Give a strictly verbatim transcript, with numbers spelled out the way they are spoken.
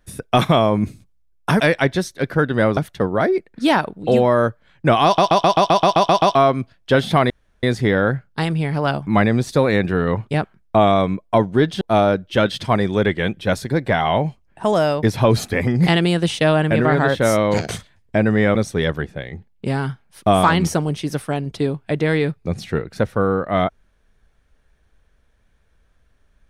Um, I, I just occurred to me I was left to right. Yeah. You... Or no, I'll, I'll, I'll, I'll, I'll, I'll, um, Judge Tawny is here. I am here. Hello. My name is still Andrew. Yep. Um, original uh, Judge Tawny litigant Jessica Gao. Hello. Is hosting. Enemy of the show. Enemy, enemy of our of the hearts. Show. Enemy of honestly everything. Yeah. Um, Find someone she's a friend to. I dare you. That's true. Except for uh,